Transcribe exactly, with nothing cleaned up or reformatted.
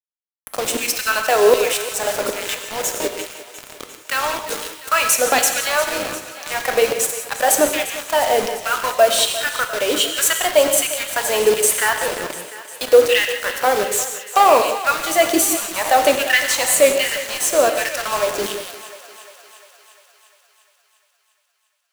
continuo estudando até hoje, fazendo a faculdade de música. Então, foi isso. Meu pai escolheu e eu acabei gostando. A próxima pergunta é do Bubble Chica Corporation. Você pretende seguir fazendo mestrado e doutorado em performance? Bom, vamos dizer que sim. Até um tempo atrás eu tinha certeza disso, agora eu estou no momento de